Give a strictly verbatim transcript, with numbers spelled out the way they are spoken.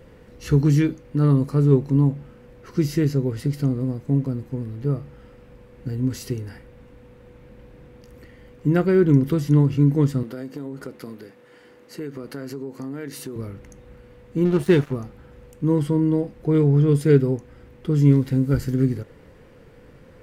植樹などの数多くの福祉政策をしてきたのだが、今回のコロナでは何もしていない。田舎よりも都市の貧困者の打撃が大きかったので、政府は対策を考える必要がある。インド政府は農村の雇用保障制度を都市にも展開するべきだ。